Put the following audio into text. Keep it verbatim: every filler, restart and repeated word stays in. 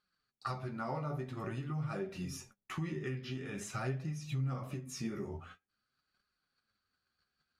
Apenaŭ la veturilo haltis, tuj el ĝi elsaltis juna oficiro.